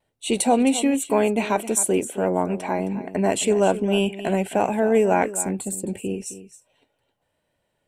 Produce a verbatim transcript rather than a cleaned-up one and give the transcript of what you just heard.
She told me she was going to have to sleep for a long time, and that she loved me, and I felt her relax into some peace.